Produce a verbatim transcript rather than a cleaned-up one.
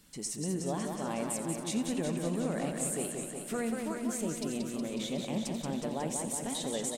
To smooth laugh lines with Juvederm Velour X C. For important safety information and to find a licensed specialist,